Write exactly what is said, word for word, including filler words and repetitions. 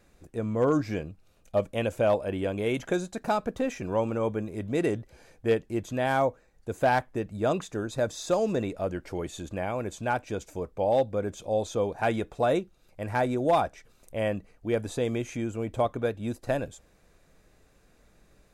immersion of N F L at a young age because it's a competition. Roman Oben admitted that it's now the fact that youngsters have so many other choices now, and it's not just football, but it's also how you play and how you watch. And we have the same issues when we talk about youth tennis.